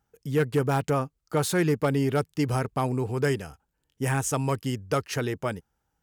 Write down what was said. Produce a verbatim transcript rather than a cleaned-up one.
यज्ञबाट कसैले पनि रत्तीभर पाउनु हुँदैन, यहाँसम्म कि दक्षले पनि।